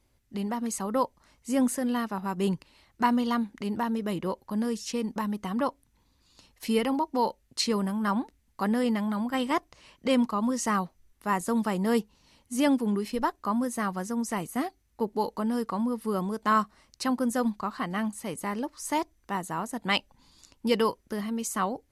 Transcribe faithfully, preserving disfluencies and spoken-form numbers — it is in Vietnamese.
đến ba mươi sáu độ, riêng Sơn La và Hòa Bình ba mươi lăm đến ba mươi bảy độ, có nơi trên ba mươi tám độ. Phía Đông Bắc Bộ, chiều nắng nóng, có nơi nắng nóng gay gắt, đêm có mưa rào và dông vài nơi. Riêng vùng núi phía Bắc có mưa rào và dông rải rác, cục bộ có nơi có mưa vừa mưa to. Trong cơn dông có khả năng xảy ra lốc sét và gió giật mạnh. Nhiệt độ từ hai mươi sáu